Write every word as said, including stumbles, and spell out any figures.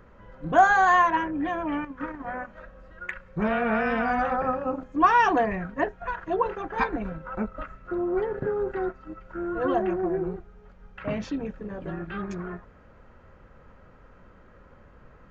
But I'm uh, smiling. That's not, it wasn't funny. It wasn't funny. And she needs to know that.